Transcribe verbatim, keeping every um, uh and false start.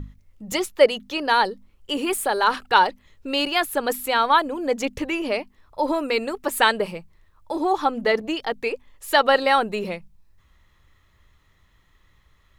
ਜਿਸ ਤਰੀਕੇ ਨਾਲ ਇਹ ਸਲਾਹਕਾਰ ਮੇਰੀਆਂ ਸਮੱਸਿਆਵਾਂ ਨੂੰ ਨਜਿੱਠਦੀ ਹੈ, ਉਹ ਮੈਨੂੰ ਪਸੰਦ ਹੈ। ਉਹ ਹਮਦਰਦੀ ਅਤੇ ਸਬਰ ਲਿਆਉਂਦੀ ਹੈ।